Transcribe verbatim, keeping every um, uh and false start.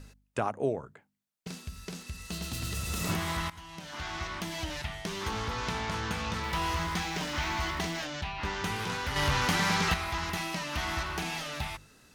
dot org.